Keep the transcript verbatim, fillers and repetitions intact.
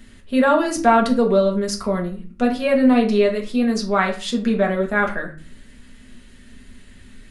He'd always bowed to the will of Miss Corny, but he had an idea that he and his wife should be better without her.